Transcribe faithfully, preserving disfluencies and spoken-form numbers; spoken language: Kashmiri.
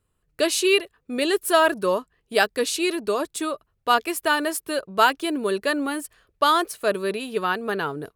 کٔشیٖر مِلہٕ ژار دۄہ یا کٔشیٖر دۄہ چھُ پاکِستانس تہٕ باقین مُلکن منٛز پانٛژھ فروری یِوان مناونہٕ۔